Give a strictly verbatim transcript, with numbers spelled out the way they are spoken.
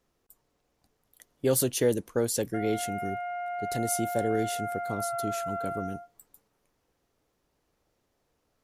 He also chaired the pro-segregation group, the Tennessee Federation for Constitutional Government.